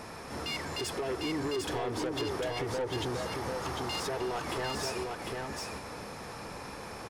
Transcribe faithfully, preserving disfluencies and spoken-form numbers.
Display inverse times such as battery voltages, satellite counts, satellite counts.